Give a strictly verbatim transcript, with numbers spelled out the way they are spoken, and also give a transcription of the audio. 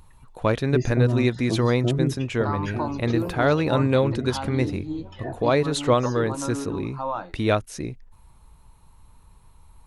Quite independently of these arrangements in Germany, and entirely unknown to this committee, a quiet astronomer in Sicily, Piazzi,